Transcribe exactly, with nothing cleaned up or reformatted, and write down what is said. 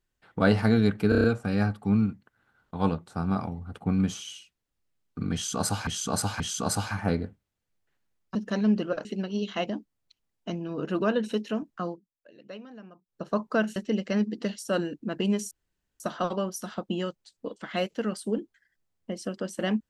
واي حاجة غير كده فهي هتكون غلط، فاهمة؟ او هتكون مش مش اصح مش اصح مش اصح حاجة. هتكلم دلوقتي في دماغي حاجة، انه الرجوع للفطرة، او دايما لما بفكر في الحاجات اللي كانت بتحصل ما بين الصحابة والصحابيات في حياة الرسول عليه الصلاة والسلام،